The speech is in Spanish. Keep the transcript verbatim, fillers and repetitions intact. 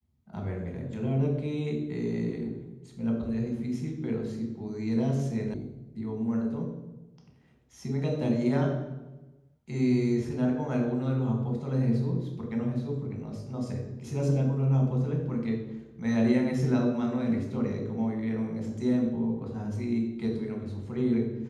A ver, mira, yo la verdad que eh, si me la pondrías difícil, pero si pudiera cenar vivo o muerto, sí me encantaría eh, cenar con alguno de los apóstoles de Jesús. ¿Por qué no Jesús? Porque no, s- no sé. Quisiera cenar con uno de los apóstoles porque me darían ese lado humano de la historia, de cómo vivieron en ese tiempo, cosas así, qué tuvieron que sufrir.